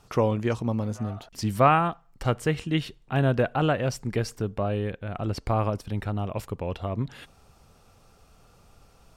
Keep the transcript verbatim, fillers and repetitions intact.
crawlen, wie auch immer man es nennt. Sie war tatsächlich einer der allerersten Gäste bei äh, Alles Paare, als wir den Kanal aufgebaut haben.